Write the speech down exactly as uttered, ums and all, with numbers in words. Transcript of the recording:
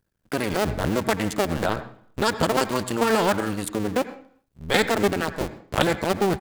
కానీ ఇలా నన్ను పట్టించుకోకుండా నా తర్వాత వచ్చిన వాళ్ళ ఆర్డర్లు తీసుకుంటుంటే బేకర్ మీద నాకు భలే కోపం